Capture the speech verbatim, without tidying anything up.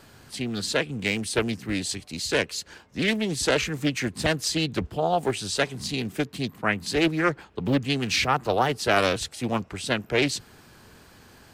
Team in the second game, seventy-three to sixty-six. The evening session featured tenth seed DePaul versus second seed and fifteenth ranked Xavier. The Blue Demons shot the lights out at a sixty-one percent pace.